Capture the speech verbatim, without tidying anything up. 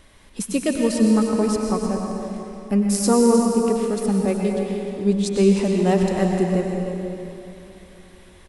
His ticket was in McCoy's pocket, and so was the ticket for some baggage which they had left at the depot.